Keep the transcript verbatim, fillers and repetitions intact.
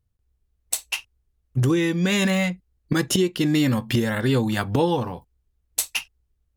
Dwe mene ma tye ki nino pyera aryo wiye aboro?